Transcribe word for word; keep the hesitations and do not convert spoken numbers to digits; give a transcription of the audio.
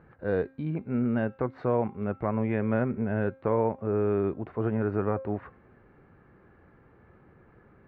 I to, co planujemy, to utworzenie rezerwatów